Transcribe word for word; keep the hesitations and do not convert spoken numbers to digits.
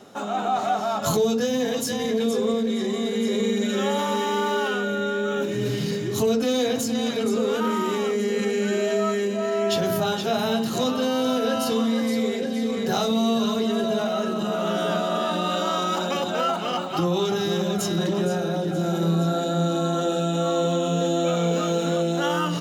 خودت میدونی خودت میدونی که فقط خودت توی دوای دردم دورت بگردم